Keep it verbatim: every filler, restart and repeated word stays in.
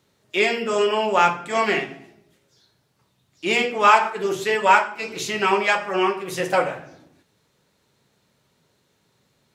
इन दोनों वाक्यों में एक वाक्य दूसरे वाक्य के किसी नाउन या प्रोनाउन की विशेषता उठाए।